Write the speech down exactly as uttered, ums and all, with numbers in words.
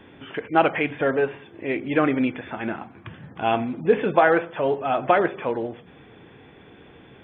not a paid service. It, you don't even need to sign up. Um, this is virus, to uh, virus totals.